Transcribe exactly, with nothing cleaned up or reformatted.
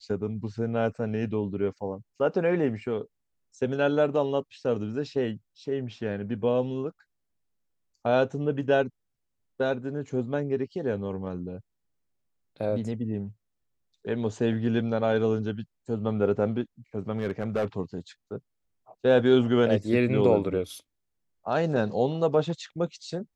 başladın. Bu senin hayatına neyi dolduruyor falan. Zaten öyleymiş o. Seminerlerde anlatmışlardı bize şey şeymiş yani bir bağımlılık. Hayatında bir dert, derdini çözmen gerekir ya normalde. Bir Evet. ne bileyim. Benim o sevgilimden ayrılınca bir çözmem gereken bir çözmem gereken bir dert ortaya çıktı. Veya bir özgüven Evet, eksikliği yerini olabilir. dolduruyorsun. Aynen onunla başa çıkmak için